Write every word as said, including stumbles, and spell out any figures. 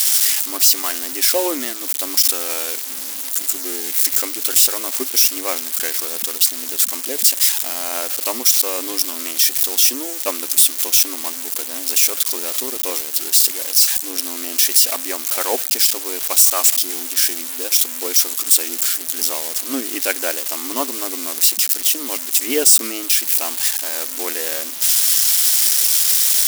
максимально дешевыми, ну потому что как бы компьютер все равно купишь, неважно, какая клавиатура с ним идет в комплекте, э, потому что нужно уменьшить толщину, там, допустим, толщину макбука, да, за счет клавиатуры тоже это достигается. Нужно уменьшить объем коробки, чтобы поставки удешевить, да, чтобы больше в грузовик влезало, ну и так далее. Там много-много-много всяких причин, может быть, вес уменьшить, там, э, более...